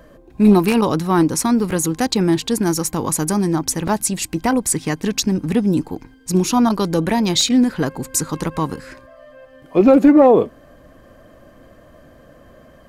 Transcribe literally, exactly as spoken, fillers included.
Mimo wielu odwołań do sądu w rezultacie mężczyzna został osadzony na obserwacji w szpitalu psychiatrycznym w Rybniku. Zmuszono go do brania silnych leków psychotropowych. Odlatywałem.